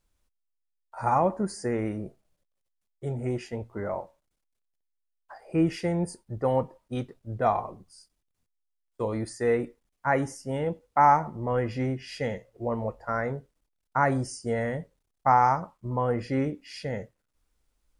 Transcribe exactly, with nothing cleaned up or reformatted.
How to say in Haitian Creole, Haitians don't eat dogs. So you say, Haïtien pas manger chien. One more time. Haïtien pas manger chien.